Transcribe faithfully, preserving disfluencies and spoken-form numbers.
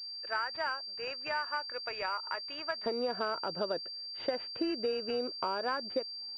राजा देव्याः कृपया अतीव धन्यः अभवत्। षष्ठी देवीम् आराध्य